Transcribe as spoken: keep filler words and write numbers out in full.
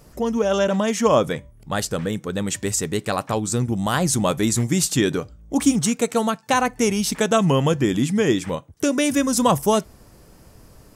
quando ela era mais jovem. Mas também podemos perceber que ela está usando mais uma vez um vestido, o que indica que é uma característica da mama deles mesmo. Também vemos uma foto